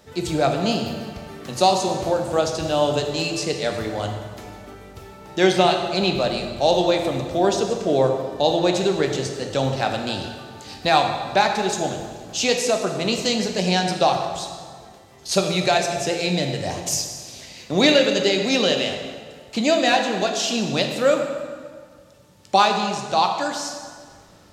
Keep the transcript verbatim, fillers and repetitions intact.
if you have a need. It's also important for us to know that needs hit everyone. There's not anybody, all the way from the poorest of the poor, all the way to the richest, that don't have a need. Now, back to this woman. She had suffered many things at the hands of doctors. Some of you guys can say amen to that. And we live in the day we live in. Can you imagine what she went through by these doctors?